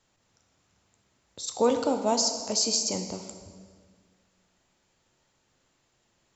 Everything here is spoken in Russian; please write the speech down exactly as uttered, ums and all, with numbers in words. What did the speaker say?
сколько вас ассистентов